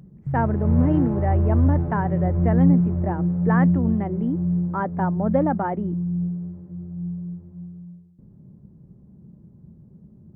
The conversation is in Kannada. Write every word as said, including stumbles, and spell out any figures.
ಸಾವಿರದ ಒಂಬೈನೂರ ಎಂಬತ್ತಾರರ ಚಲನಚಿತ್ರ ಪ್ಲಾಟೂನ್ನಲ್ಲಿ ಆತ ಮೊದಲ ಬಾರಿ